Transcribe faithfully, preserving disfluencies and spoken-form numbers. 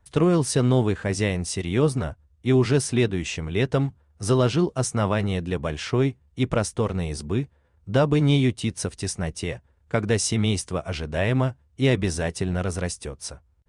Строился новый хозяин серьезно и уже следующим летом заложил основание для большой и просторной избы, дабы не ютиться в тесноте, когда семейство ожидаемо и обязательно разрастется.